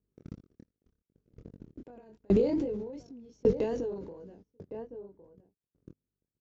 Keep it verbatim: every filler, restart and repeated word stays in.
парад победы восемьдесят пятого года